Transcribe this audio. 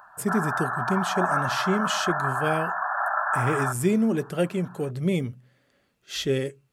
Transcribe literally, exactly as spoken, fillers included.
עשיתי את זה תרקודים של אנשים שכבר האזינו לטרקים קודמים, ש...